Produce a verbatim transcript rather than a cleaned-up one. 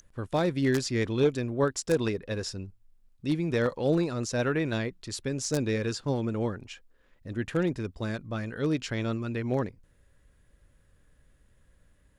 For five years he had lived and worked steadily at Edison, leaving there only on Saturday night to spend Sunday at his home in Orange, and returning to the plant by an early train on Monday morning.